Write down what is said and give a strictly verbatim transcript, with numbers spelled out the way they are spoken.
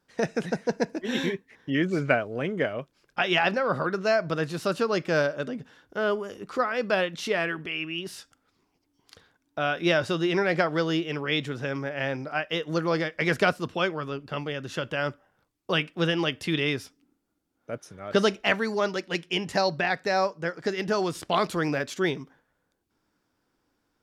He uses that lingo. Uh, yeah, I've never heard of that, but it's just such a like a like uh, cry about it, chatter babies. Uh, yeah, so the internet got really enraged with him, and I, it literally, I guess, got to the point where the company had to shut down, like within like two days. That's nuts. Because like everyone, like like Intel backed out there because Intel was sponsoring that stream.